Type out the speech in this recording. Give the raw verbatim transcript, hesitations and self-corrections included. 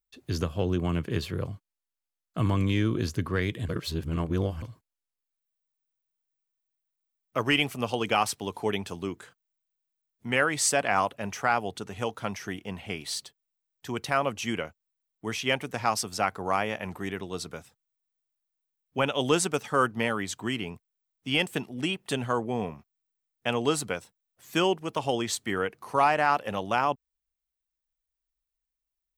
is the Holy One of Israel. Among you is the great and A reading from the Holy Gospel according to Luke. Mary set out and traveled to the hill country in haste, to a town of Judah, where she entered the house of Zachariah and greeted Elizabeth. When Elizabeth heard Mary's greeting, the infant leaped in her womb, and Elizabeth, filled with the Holy Spirit, cried out in a loud